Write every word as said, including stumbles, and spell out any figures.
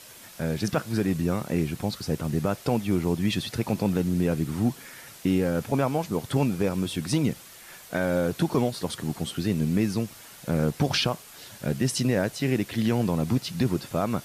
Euh, j'espère que vous allez bien et je pense que ça va être un débat tendu aujourd'hui. Je suis très content de l'animer avec vous. Et euh, premièrement, je me retourne vers Monsieur Xing. Euh, tout commence lorsque vous construisez une maison euh, pour chat euh, destinée à attirer les clients dans la boutique de votre femme.